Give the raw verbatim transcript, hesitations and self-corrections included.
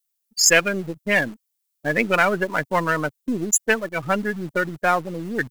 seven to ten. I think when I was at my former M S P, we spent like one hundred thirty thousand dollars a year